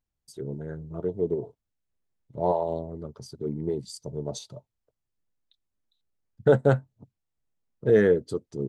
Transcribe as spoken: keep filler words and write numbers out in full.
ですよね。なるほど。ああ、なんかすごいイメージつかめました。ええ、ちょっと